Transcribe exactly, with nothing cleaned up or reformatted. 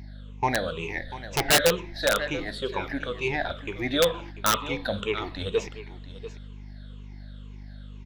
होने वाली है। सबटाइटल से आपकी एसईओ कंप्लीट होती है, आपकी वीडियो आपकी कंप्लीट होती है। जैसे